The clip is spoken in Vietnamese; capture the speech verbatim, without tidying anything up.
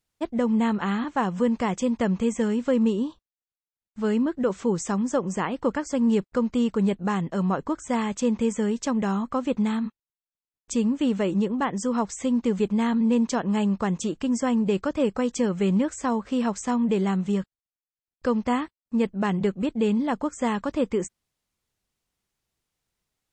nhất Đông Nam Á và vươn cả trên tầm thế giới với Mỹ. Với mức độ phủ sóng rộng rãi của các doanh nghiệp, công ty của Nhật Bản ở mọi quốc gia trên thế giới trong đó có Việt Nam. Chính vì vậy những bạn du học sinh từ Việt Nam nên chọn ngành quản trị kinh doanh để có thể quay trở về nước sau khi học xong để làm việc. Công tác, Nhật Bản được biết đến là quốc gia có thể tự